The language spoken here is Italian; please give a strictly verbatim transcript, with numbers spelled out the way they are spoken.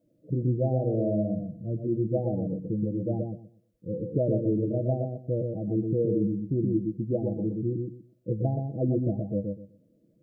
criticare, a giudicare, perché in verità è chiaro che il ragazzo ha dei suoi disturbi psichiatrici e va aiutato.